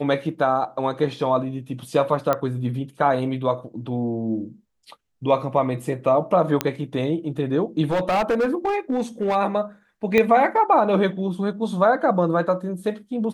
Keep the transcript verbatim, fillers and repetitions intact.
como é que tá uma questão ali de tipo se afastar coisa de vinte quilômetros do, acu- do, do acampamento central para ver o que é que tem, entendeu? E voltar até mesmo com recurso, com arma, porque vai acabar, né? O recurso, o recurso vai acabando, vai estar tendo sempre que ir